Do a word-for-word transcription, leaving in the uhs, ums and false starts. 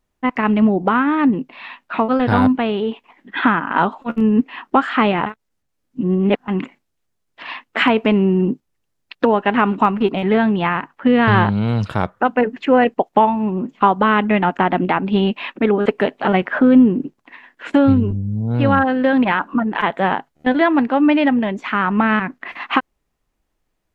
ฆาตกรรมในหมู่บ้านเขาก็เลยครับต้องไปหาคนว่าใครอะอืมในปันใครเป็นตัวกระทำความผิดในเรื่องเนี้ยเพื่ออืมครับก็ไปช่วยปกป้องชาวบ้านด้วยเนาะตาดำๆที่ไม่รู้จะเกิดอะไรขึ้นซึ่อืงพี่ว่ามเรื่องเนี้ยมันอาจจะเนื้อเรื่องมันก็ไม่ได้ดำเนินช้ามาก